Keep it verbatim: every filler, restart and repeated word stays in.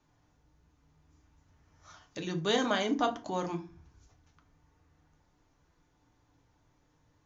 любэ моим попкорн